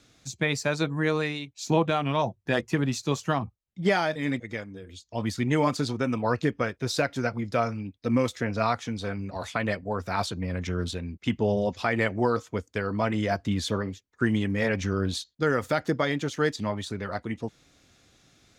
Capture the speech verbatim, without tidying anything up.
The space hasn't really slowed down at all. The activity is still strong. Yeah. And again, there's obviously nuances within the market, but the sector that we've done the most transactions in are high net worth asset managers and people of high net worth with their money at these sort of premium managers. They're affected by interest rates and obviously their equity.